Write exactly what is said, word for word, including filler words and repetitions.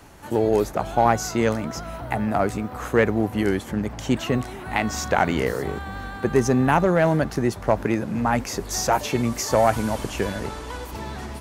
floors, the high ceilings, and those incredible views from the kitchen and study area. But there's another element to this property that makes it such an exciting opportunity.